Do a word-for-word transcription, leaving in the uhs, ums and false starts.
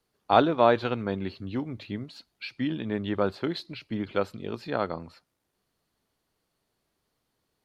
Alle weiteren männlichen Jugendteams spielen in den jeweils höchsten Spielklassen ihres Jahrgangs.